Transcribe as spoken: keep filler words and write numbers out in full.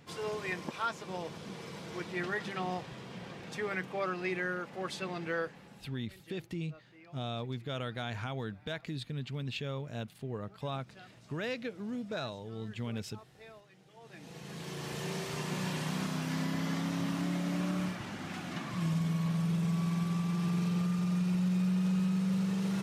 Absolutely impossible with the original two and a quarter liter four cylinder three fifty. Uh, we've got our guy Howard Beck who's going to join the show at four o'clock. Greg Wrubell will join us at